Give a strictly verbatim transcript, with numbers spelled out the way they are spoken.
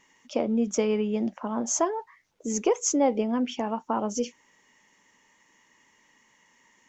Amarikan Izzayriyen n Fṛansa tezga tettnadi amek ara terẓ